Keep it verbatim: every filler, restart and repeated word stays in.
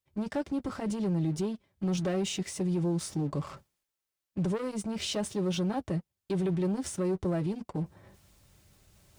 никак не походили на людей, нуждающихся в его услугах. Двое из них счастливо женаты и влюблены в свою половинку,